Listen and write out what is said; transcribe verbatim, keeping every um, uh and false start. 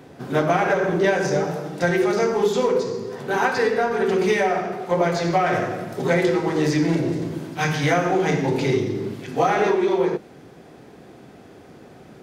Na baada ya kujaza taarifa zako zote, na hata endapo inatokea kwa bahati mbaya ukaitwa na Mwenyezi Mungu, haki yako haipokei. Wale ulio